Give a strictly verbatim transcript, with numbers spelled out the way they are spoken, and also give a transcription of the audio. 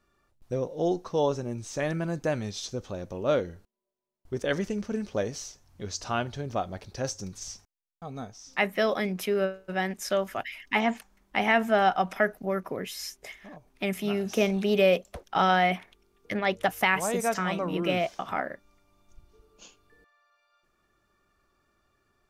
They will all cause an insane amount of damage to the player below. With everything put in place, it was time to invite my contestants. Oh, nice. I've built in two events so far. I have I have a, a parkour course, oh, and if you nice. can beat it uh, in like the fastest time, you roof? get a heart.